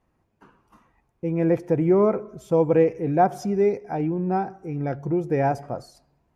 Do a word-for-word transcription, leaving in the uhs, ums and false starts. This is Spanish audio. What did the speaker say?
En el exterior, sobre el ábside, hay una en la cruz de aspas.